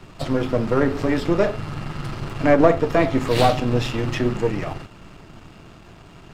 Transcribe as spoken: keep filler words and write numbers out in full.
The customer's been very pleased with it, and I'd like to thank you for watching this YouTube video.